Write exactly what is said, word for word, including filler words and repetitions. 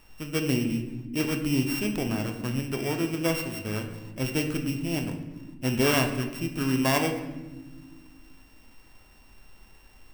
of the Navy, it would be a simple matter for him to order the vessels there as they could be handled, and thereafter keep the remodeled